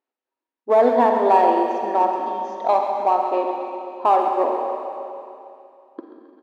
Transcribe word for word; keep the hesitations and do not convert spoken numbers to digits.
Waltham lies northeast of Market Harborough.